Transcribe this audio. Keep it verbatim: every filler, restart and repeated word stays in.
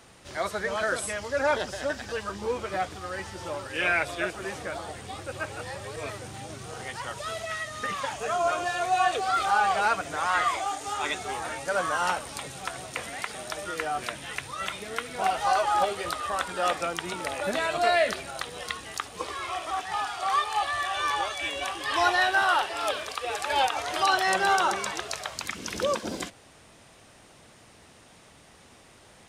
I also didn't no, curse. Okay. We're going to have to surgically remove it after the race is over. Yeah, so for these customers. I got sharp. I have a knot. I got two. I got a knot. Okay, um, yeah. uh, Hulk Hogan Crocodile Dundee night. Okay. Come on, Anna! Come on, Anna! Woo.